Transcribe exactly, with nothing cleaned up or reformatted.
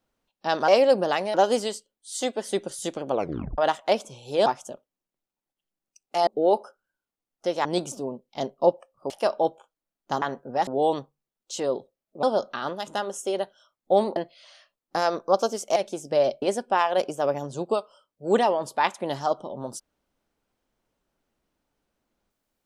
Um, maar eigenlijk belangrijk, dat is dus super, super, super belangrijk. Dat we daar echt heel wachten. En ook te gaan niks doen. En op werken op, dan werk gewoon chill. Wel veel aandacht aan besteden om... Um, wat dat dus eigenlijk is bij deze paarden, is dat we gaan zoeken hoe dat we ons paard kunnen helpen om ons